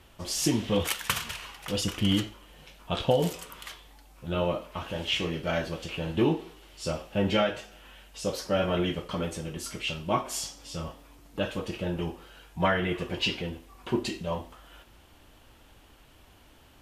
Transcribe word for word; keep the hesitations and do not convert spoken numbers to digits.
simple recipe at home. Now I can show you guys what you can do. So enjoy it, subscribe and leave a comment in the description box. So that's what you can do. Marinate up a chicken, put it down,